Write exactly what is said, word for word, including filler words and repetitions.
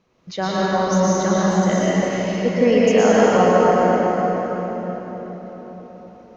John Moses Johnston, the creator of